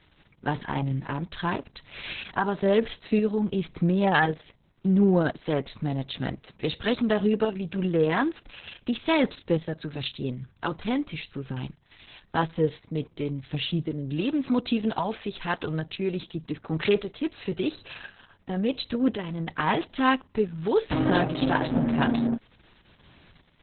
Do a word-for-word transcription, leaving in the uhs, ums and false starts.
was einen antreibt. Aber Selbstführung ist mehr als nur Selbstmanagement. Wir sprechen darüber, wie du lernst, dich selbst besser zu verstehen, authentisch zu sein, was es mit den verschiedenen Lebensmotiven auf sich hat, und natürlich gibt es konkrete Tipps für dich, damit du deinen Alltag bewusster gestalten kannst.